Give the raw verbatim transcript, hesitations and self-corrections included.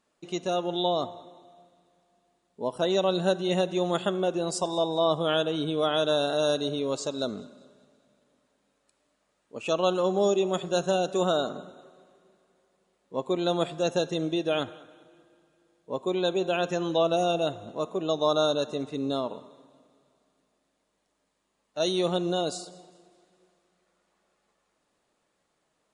كتاب الله، وخير الهدي هدي محمد صلى الله عليه وعلى آله وسلم، وشر الأمور محدثاتها، وكل محدثة بدعة، وكل بدعة ضلالة، وكل ضلالة في النار. أيها الناس،